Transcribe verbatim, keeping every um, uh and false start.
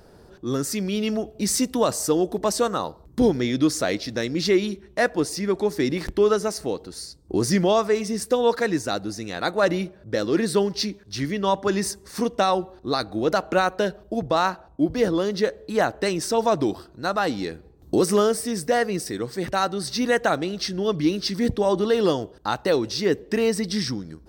Lance mínimo e situação ocupacional. Por meio do site da M G I, é possível conferir todas as fotos. Os imóveis estão localizados em Araguari, Belo Horizonte, Divinópolis, Frutal, Lagoa da Prata, Ubá, Uberlândia e até em Salvador, na Bahia. Os lances devem ser ofertados diretamente no ambiente virtual do leilão, até o dia treze de junho.